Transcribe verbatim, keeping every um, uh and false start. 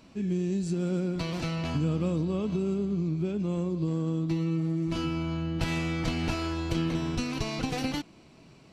Bize yaraladı ve ağladı.